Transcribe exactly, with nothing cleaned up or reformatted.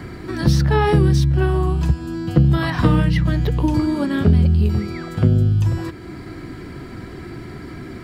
The sky was blue, my heart went ooh when I met you.